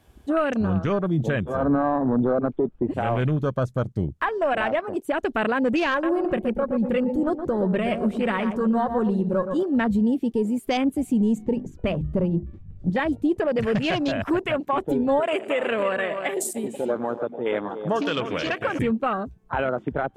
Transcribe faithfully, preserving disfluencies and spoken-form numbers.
Buongiorno. Buongiorno Vincenzo. Buongiorno, buongiorno a tutti. Ciao. Benvenuto a Passepartout. Allora, Grazie. abbiamo iniziato parlando di Halloween perché proprio il trentuno ottobre uscirà il tuo nuovo libro, Immaginifiche esistenze, sinistri spettri. Già il titolo, devo dire, mi incute un po' timore e terrore. Eh sì. Il titolo è molto tema. Molto eloquente. Ci racconti un po'? Allora, si tratta